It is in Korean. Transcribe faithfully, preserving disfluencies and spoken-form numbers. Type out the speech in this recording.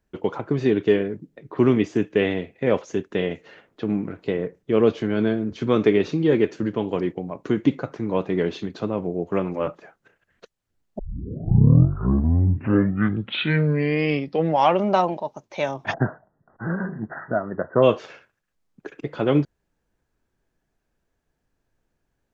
그리고 가끔씩 이렇게 구름 있을 때, 해 없을 때 좀 이렇게 열어주면은 주변 되게 신기하게 두리번거리고 막 불빛 같은 거 되게 열심히 쳐다보고 그러는 것 같아요. 여기 취미 너무 아름다운 것 같아요. 감사합니다. 저 그렇게 가정